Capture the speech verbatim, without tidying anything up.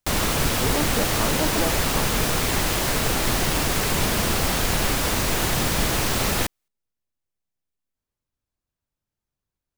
最悪だった。